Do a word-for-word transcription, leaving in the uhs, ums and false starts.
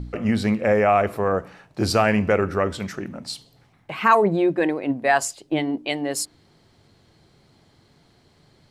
using A I for designing better drugs and treatments. How are you going to invest in, in this?